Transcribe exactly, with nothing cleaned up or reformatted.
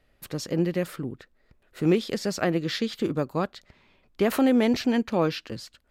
auf das Ende der Flut. Für mich ist das eine Geschichte über Gott, der von den Menschen enttäuscht ist